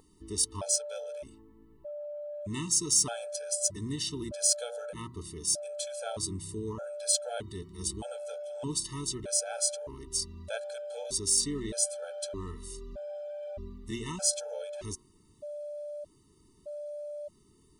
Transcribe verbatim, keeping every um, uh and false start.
this possibility. NASA scientists initially discovered Apophis in two thousand four and described it as one of the most hazardous asteroids that could pose a serious threat to Earth. The asteroid has